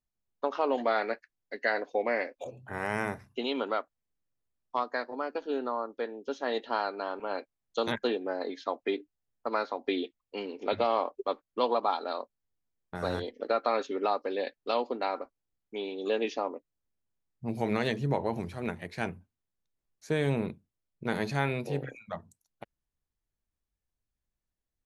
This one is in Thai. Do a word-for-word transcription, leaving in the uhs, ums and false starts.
ต้องเข้าโรงพยาบาลนะอาการโคม่าอ่าทีนี้เหมือนแบบพออาการโคม่าก็คือนอนเป็นเจ้าชายนิทานนานมากจนอ่าตื่นมาอีกสองปีประมาณสองปีอืมแล้วก็แบบโรคระบาดแล้วอะไรอย่างงี้อ่าแล้วก็ต้องเอาชีวิตรอดไปเรื่อยแล้วคุณดาวแบบมีเรื่องที่ชอบไหมของผมเนาะอย่างที่บอกว่าผมชอบหนังแอคชั่นซึ่งหนังแอคชั่นที่เป็นโอ้แบบ